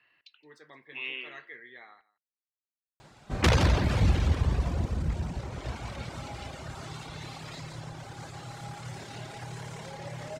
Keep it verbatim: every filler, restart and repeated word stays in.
กูจะบำเพ็ญทุกขกิริยา